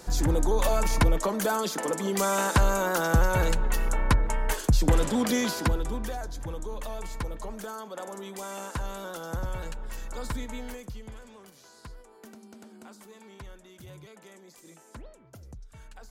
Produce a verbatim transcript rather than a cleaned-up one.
She wanna go up, she wanna come down, she wanna be mine. She wanna do this, she wanna do that, she wanna go up, she wanna come down, but I wanna rewind. Cause we be making memories. I swear me and the girl get chemistry.